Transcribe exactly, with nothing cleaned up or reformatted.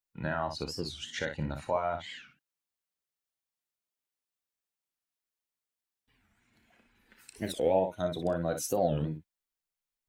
Now, so this is checking the flash. And so all kinds of warning lights still on.